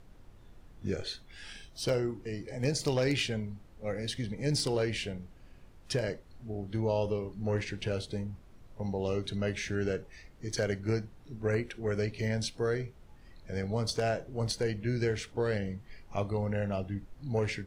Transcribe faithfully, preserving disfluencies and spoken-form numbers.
Yes. So a, an installation, or excuse me, insulation tech will do all the moisture testing from below to make sure that it's at a good rate where they can spray. And then once that, once they do their spraying, I'll go in there and I'll do moisture